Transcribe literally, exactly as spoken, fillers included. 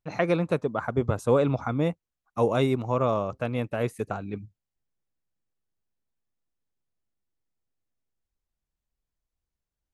الحاجة اللي انت تبقى حاببها، سواء المحاماة او اي مهارة تانية انت عايز تتعلمها.